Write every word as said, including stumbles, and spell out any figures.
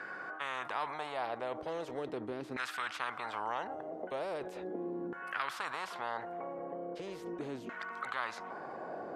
And um, yeah, the opponents weren't the best in this Field Champions run, but I'll say this, man. He's his guys.